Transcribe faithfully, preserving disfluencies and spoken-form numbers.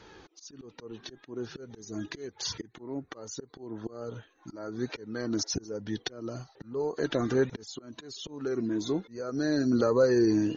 Si l'autorité pourrait faire des enquêtes, ils pourront passer pour voir la vie que mènent ces habitats-là. L'eau est en train de sointer sous leur maison. Il y a même là-bas